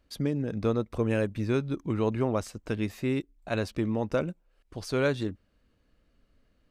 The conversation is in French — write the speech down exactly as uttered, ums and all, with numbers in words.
Semaine, dans notre premier épisode, aujourd'hui on va s'intéresser à l'aspect mental. Pour cela, j'ai